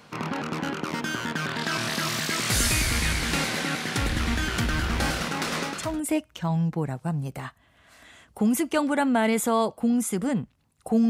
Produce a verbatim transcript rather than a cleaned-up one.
청색경보라고 합니다. 공습경보란 말에서 공습은 공